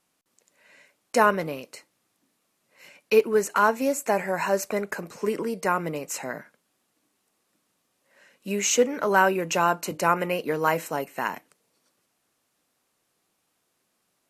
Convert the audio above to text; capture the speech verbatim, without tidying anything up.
Dominate. It was obvious that her husband completely dominates her. You shouldn't allow your job to dominate your life like that.